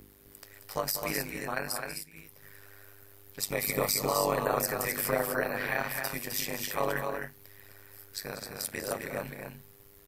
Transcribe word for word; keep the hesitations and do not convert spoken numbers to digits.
plus speed and minus speed. Just make it go slow, and now it's going to take forever and a half to just change color. It's going to speed it up again.